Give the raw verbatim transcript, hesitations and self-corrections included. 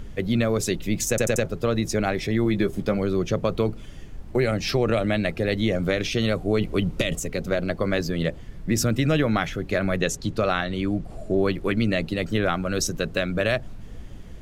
Egy Ineos, egy Quick-Step, a tradicionálisan jó időfutamozó csapatok olyan sorral mennek el egy ilyen versenyre, hogy, hogy perceket vernek a mezőnyre. Viszont így nagyon máshogy kell majd ezt kitalálniuk, hogy, hogy mindenkinek nyilván van összetett embere,